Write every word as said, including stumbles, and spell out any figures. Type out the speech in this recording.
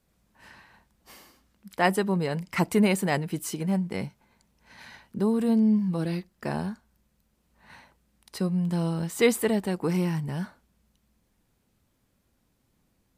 따져보면 같은 해에서 나는 빛이긴 한데 노을은 뭐랄까 좀 더 쓸쓸하다고 해야 하나?